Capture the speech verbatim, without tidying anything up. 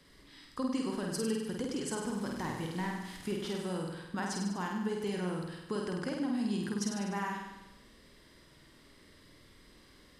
Công ty cổ phần du lịch và tiếp thị giao thông vận tải Việt Nam Viettravel, mã chứng khoán vê tê rờ vừa tổng kết năm hai nghìn không trăm hai mươi ba.